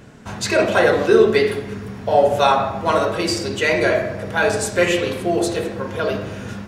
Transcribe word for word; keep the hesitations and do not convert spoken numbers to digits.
I'm just going to play a little bit of uh, one of the pieces of Django composed especially for Stefan Grappelli.